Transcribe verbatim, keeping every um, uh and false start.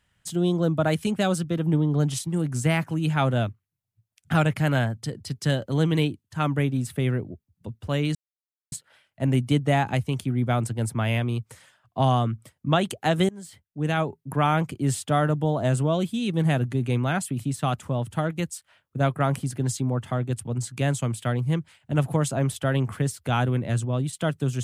to New England, but I think that was a bit of New England just knew exactly how to how to kind of to, to, to eliminate Tom Brady's favorite plays, and they did that. I think he rebounds against Miami. Um, Mike Evans without Gronk is startable as well. He even had a good game last week. He saw twelve targets. Without Gronk, he's going to see more targets once again, so I'm starting him. And, of course, I'm starting Chris Godwin as well. You start those